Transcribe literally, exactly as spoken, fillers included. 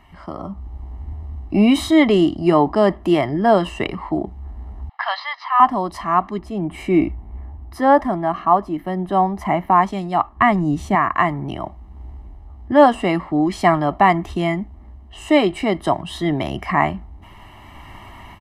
河，鱼市里有个点热水壶，可是插头插不进去，折腾了好几分钟才发现要按一下按钮。热水壶响了半天，水却总是没开。